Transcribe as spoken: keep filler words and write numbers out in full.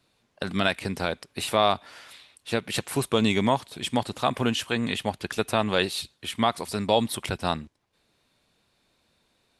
in meiner Kindheit. Ich war, ich habe ich hab Fußball nie gemocht. Ich mochte Trampolinspringen, ich mochte Klettern, weil ich, ich mag es auf den Baum zu klettern.